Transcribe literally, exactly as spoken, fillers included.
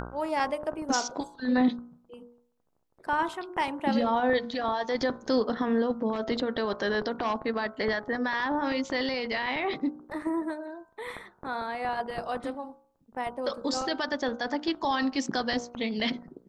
वो याद है कभी वापस? स्कूल में। काश हम टाइम ट्रेवल। यार याद है जब तो हम लोग बहुत ही छोटे होते थे तो टॉफी बांट ले जाते थे, मैम हम इसे ले जाएं। हाँ याद है, और जब हम बैठे तो होते थे उससे और पता चलता था कि कौन किसका बेस्ट फ्रेंड है।